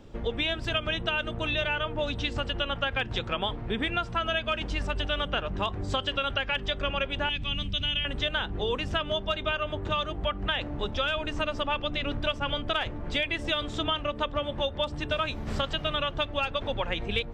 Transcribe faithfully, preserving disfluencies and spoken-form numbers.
ओबीएमसी मिलित आनुकूल्य आरंभ होइछि सचेतनता कार्यक्रम विभिन्न स्थान में गढ़ी सचेतनता रथ सचेतनता कार्यक्रम विधायक अनंत नारायण जेना ओडिशा मो परिवार मुख्य अरूप पट्टनायक और जय ओडिशार सभापति रुद्र सामंतराय जेडीसी अंशुमान रथ प्रमुख उपस्थित रही सचेतन रथ को आग को बढ़ाई।